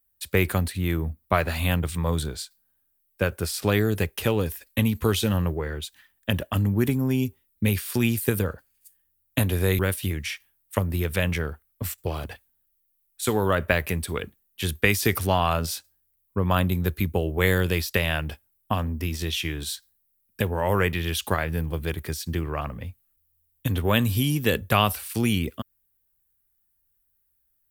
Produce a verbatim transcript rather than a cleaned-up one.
spake unto you by the hand of Moses, that the slayer that killeth any person unawares and unwittingly may flee thither, and they refuge from the avenger of blood. So we're right back into it. Just basic laws, reminding the people where they stand on these issues that were already described in Leviticus and Deuteronomy. And when he that doth flee